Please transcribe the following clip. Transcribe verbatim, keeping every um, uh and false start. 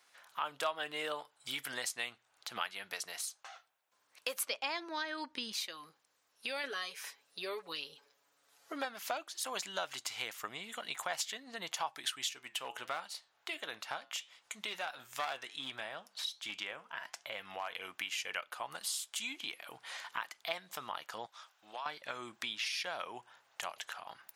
I'm Dom O'Neill. You've been listening to Mind Your Own Business. It's the M Y O B show. Your life, your way. Remember, folks, it's always lovely to hear from you. If you've got any questions, any topics we should be talking about, do get in touch. You can do that via the email studio at m y o b show dot com. That's studio at m for Michael, y o b show dot com.